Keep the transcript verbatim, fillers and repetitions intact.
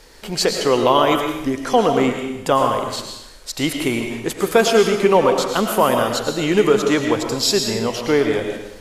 banking sector alive, the economy dies. Steve Keen is Professor of Economics and Finance at the University of Western Sydney in Australia.